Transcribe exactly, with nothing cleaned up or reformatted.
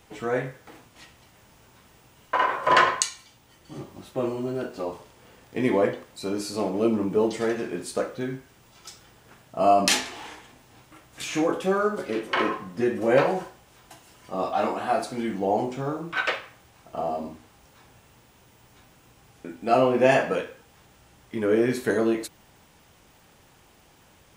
tray. Oh, I spun one of the nuts off. Anyway, so this is on an aluminum build tray that it's stuck to. Um, short term, it, it did well. Uh, I don't know how it's going to do long term. Um, not only that, but you know, it is fairly expensive.